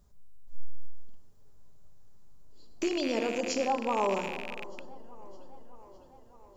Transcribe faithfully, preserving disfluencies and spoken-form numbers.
ты меня разочаровала